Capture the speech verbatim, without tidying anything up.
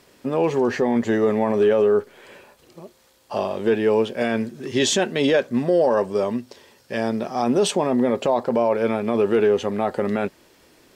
And those were shown to you in one of the other uh, videos, and he sent me yet more of them. And on this one I'm going to talk about in another video, so I'm not going to mention.